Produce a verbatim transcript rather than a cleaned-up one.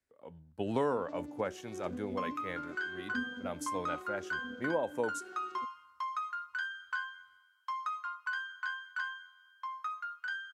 a blur of questions. I'm doing what I can to read, but I'm slow in that fashion. Meanwhile, folks,